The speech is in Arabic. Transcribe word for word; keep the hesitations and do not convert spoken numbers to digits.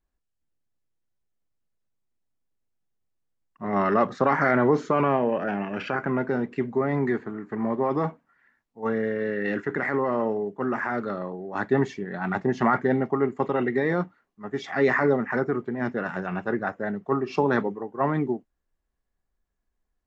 آه لا بصراحة يعني بص أنا يعني أرشحك إنك كيب جوينج في ال- في الموضوع ده. والفكرة حلوة وكل حاجة وهتمشي، يعني هتمشي معاك، لأن كل الفترة اللي جاية مفيش أي حاجة من الحاجات الروتينية هترجع، يعني هترجع تاني كل الشغل هيبقى بروجرامينج.